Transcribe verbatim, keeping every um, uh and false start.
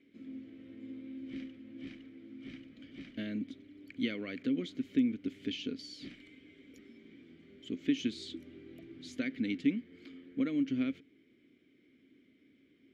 And yeah, right, that was the thing with the fishes. So fish is stagnating. What I want to have